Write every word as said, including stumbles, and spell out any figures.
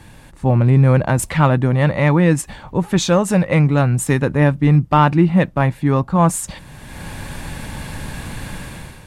Formerly known as Caledonian Airways, officials in England say that they have been badly hit by fuel costs.